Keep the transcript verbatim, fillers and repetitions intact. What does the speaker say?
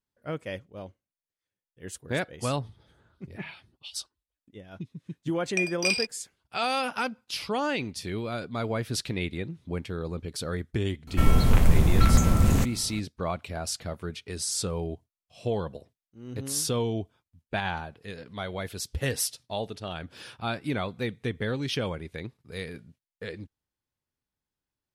Okay, well, there's Squarespace. Yep, well, yeah, awesome. Yeah. Did you watch any of the Olympics? Uh, I'm trying to. Uh, my wife is Canadian. Winter Olympics are a big deal for Canadians. N B C's broadcast coverage is so horrible. Mm-hmm. It's so bad. It, my wife is pissed all the time. Uh, you know, they, they barely show anything. They, it,